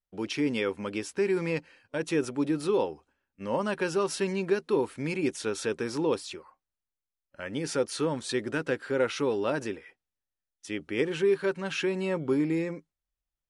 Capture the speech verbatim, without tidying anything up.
обучения в магистериуме отец будет зол, но он оказался не готов мириться с этой злостью. Они с отцом всегда так хорошо ладили. Теперь же их отношения были